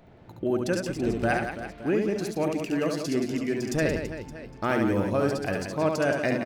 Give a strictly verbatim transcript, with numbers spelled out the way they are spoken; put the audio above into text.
or just kicking us back, we're here to spark your curiosity and keep you entertained. I'm your host, Alex Carter, and